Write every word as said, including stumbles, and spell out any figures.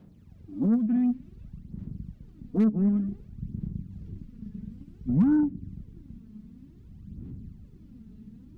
мудрый огонь.